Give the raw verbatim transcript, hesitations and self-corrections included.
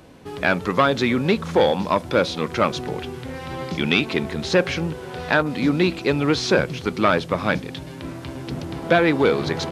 and provides a unique form of personal transport, unique in conception and unique in the research that lies behind it. Barry Wills explains